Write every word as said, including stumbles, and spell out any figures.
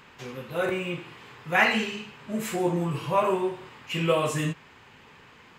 رو داریم، ولی اون فرمول ها رو که لازم